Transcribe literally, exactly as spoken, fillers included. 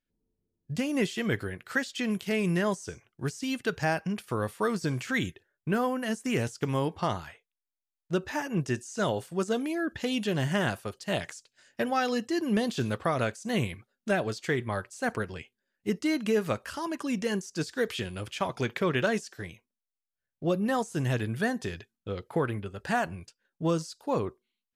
Danish immigrant Christian K. Nelson received a patent for a frozen treat known as the Eskimo pie. The patent itself was a mere page and a half of text, and while it didn't mention the product's name, that was trademarked separately, it did give a comically dense description of chocolate-coated ice cream. What Nelson had invented, according to the patent, was, quote,